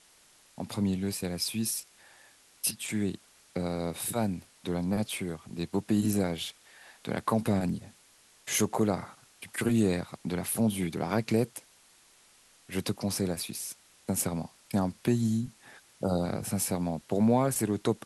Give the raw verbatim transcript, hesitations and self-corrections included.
En premier lieu, c'est la Suisse. Si tu es euh, fan de la nature, des beaux paysages, de la campagne, du chocolat, du gruyère, de la fondue, de la raclette, je te conseille la Suisse, sincèrement. C'est un pays, euh, sincèrement. Pour moi, c'est le top